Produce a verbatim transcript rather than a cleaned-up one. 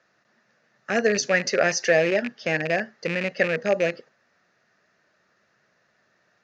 Others went to Australia, Canada, Dominican Republic,